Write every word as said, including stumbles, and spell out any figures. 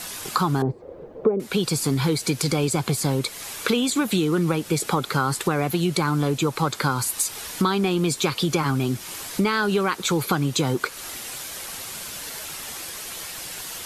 Commerce. Brent Peterson hosted today's episode. Please review and rate this podcast wherever you download your podcasts. My name is Jackie Downing. Now your actual funny joke.